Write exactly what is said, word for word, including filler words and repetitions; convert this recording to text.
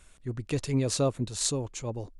you'll be getting yourself into sore trouble.